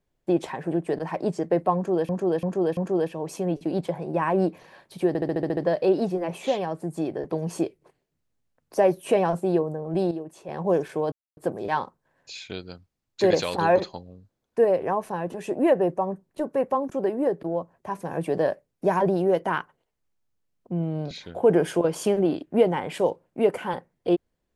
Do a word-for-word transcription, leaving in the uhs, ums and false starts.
自己阐述，就觉得他一直被帮助的帮助的帮助的帮助的时候，心里就一直很压抑，就觉得对对对对对哎，一直在炫耀自己的东西，在炫耀自己有能力有钱，或者说怎么样。是的，这个角度不同。对，然后反而就是越被帮就被帮助的越多，他反而觉得压力越大，嗯，或者说心里越难受，越看哎